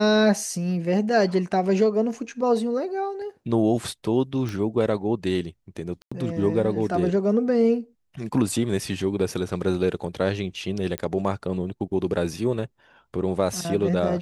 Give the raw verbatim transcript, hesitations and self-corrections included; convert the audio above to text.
Ah, sim, verdade. Ele tava jogando um futebolzinho legal, né? No Wolves, todo jogo era gol dele, entendeu? Todo jogo era É, ele gol tava dele. jogando bem. Inclusive, nesse jogo da seleção brasileira contra a Argentina, ele acabou marcando o único gol do Brasil, né? Por um Ah, vacilo da, verdade.